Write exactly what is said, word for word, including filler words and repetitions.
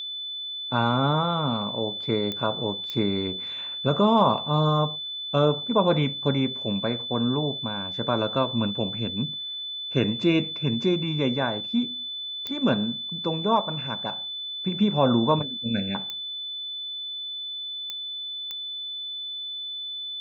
อ่าโอเคครับโอเคแล้วก็เออเออพี่ปอพอดีพอดีผมไปค้นรูปมาใช่ป่ะแล้วก็เหมือนผมเห็นเห็นเจเห็นเจดีย์ใหญ่ๆที่ที่เหมือนตรงยอดมันหักอ่ะพี่พี่พอรู้ว่ามันอยู่ตรงไหนอ่ะ